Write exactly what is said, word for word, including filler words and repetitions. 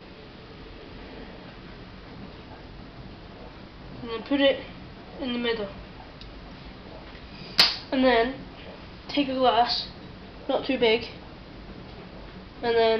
And then put it in the middle. And then take a glass, not too big, and then